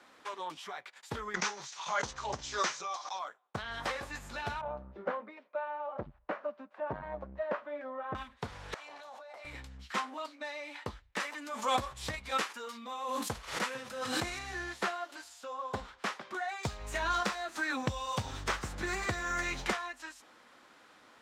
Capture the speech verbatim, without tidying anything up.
but on track. Stewie moves, hard cultures are art. This is loud, don't be foul. Go through time with every rhyme. Ain't no way, come what may. Paving the road, shake up the mood. We're the leaders of the soul. Break down every wall.